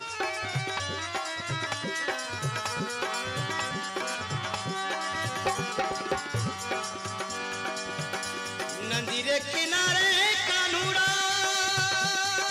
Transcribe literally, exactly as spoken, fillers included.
नदी रे किनारे